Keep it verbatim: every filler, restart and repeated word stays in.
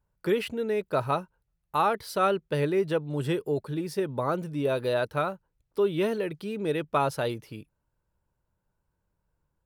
कृष्ण ने कहा, आठ साल पहले जब मुझे ओखली से बाँध दिया गया था, तो यह लड़की मेरे पास आई थी।